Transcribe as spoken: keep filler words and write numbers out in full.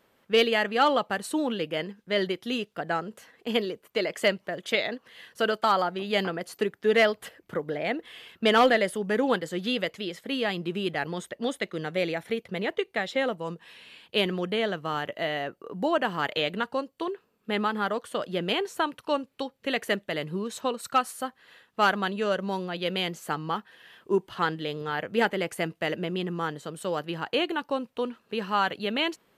Väljer vi alla personligen väldigt likadant enligt till exempel kön, så då talar vi igenom ett strukturellt problem. Men alldeles oberoende så givetvis fria individer måste, måste kunna välja fritt. Men jag tycker själv om en modell var eh, båda har egna konton. Men man har också gemensamt konto, till exempel en hushållskassa, var man gör många gemensamma upphandlingar. Vi har till exempel med min man som så att vi har egna konton, vi har gemensamt